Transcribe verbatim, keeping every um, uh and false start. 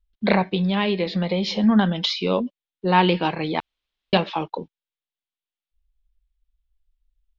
Rapinyaires mereixen una menció l'àliga reial i el falcó.